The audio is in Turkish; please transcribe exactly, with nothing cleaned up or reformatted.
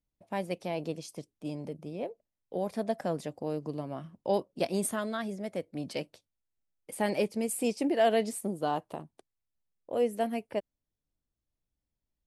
yapay zekayı geliştirdiğinde diyeyim, ortada kalacak o uygulama. O ya insanlığa hizmet etmeyecek. Sen etmesi için bir aracısın zaten. O yüzden hakikaten